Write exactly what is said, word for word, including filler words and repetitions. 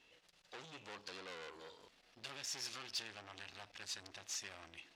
ogni volta che lo, lo... dove si svolgevano le rappresentazioni.